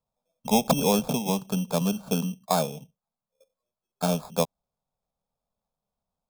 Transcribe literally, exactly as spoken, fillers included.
Gopi also worked in Tamil film I as Doctor